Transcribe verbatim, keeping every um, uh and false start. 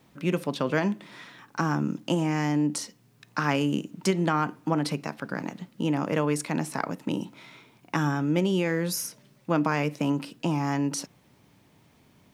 beautiful children, um, and I did not want to take that for granted. You know, it always kind of sat with me. Um, many years went by, I think, and